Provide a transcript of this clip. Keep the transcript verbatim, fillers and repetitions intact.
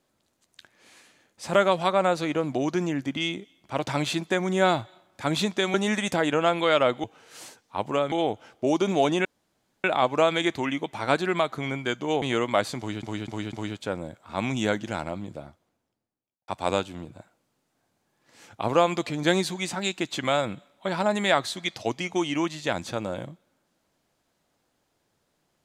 사라가 화가 나서 이런 모든 일들이 바로 당신 때문이야, 당신 때문 일들이 다 일어난 거야 라고 아브라함이 모든 원인을 아브라함에게 돌리고 바가지를 막 긁는데도 여러분 말씀 보셨, 보셨, 보셨, 보셨잖아요. 아무 이야기를 안 합니다. 다 받아줍니다. 아브라함도 굉장히 속이 상했겠지만 하나님의 약속이 더디고 이루어지지 않잖아요.